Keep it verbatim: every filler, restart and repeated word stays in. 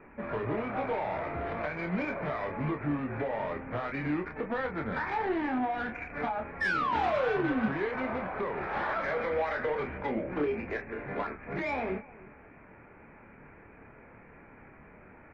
So who's the boss? And in this house, look who's boss. Patty Duke, the president. I didn't want coffee. The creators of soap. Doesn't want to go to school. Maybe just this one thing.